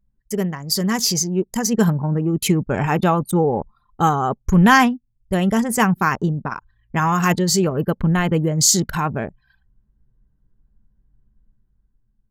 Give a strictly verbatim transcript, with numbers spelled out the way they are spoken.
这个男生他其实他是一个很红的 YouTuber， 他叫做呃普奈，对，应该是这样发音吧。然后他就是有一个普奈的原式 cover。